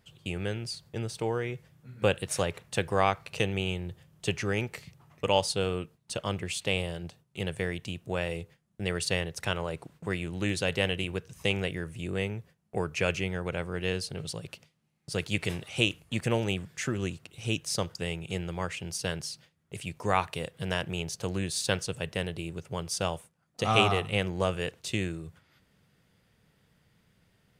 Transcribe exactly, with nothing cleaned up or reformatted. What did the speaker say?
humans in the story, mm-hmm. but it's like to grok can mean to drink, but also to understand in a very deep way. And they were saying it's kind of like where you lose identity with the thing that you're viewing or judging or whatever it is. And it was like, it's like you can hate, you can only truly hate something in the Martian sense if you grok it. And that means to lose sense of identity with oneself, to ah. hate it and love it too.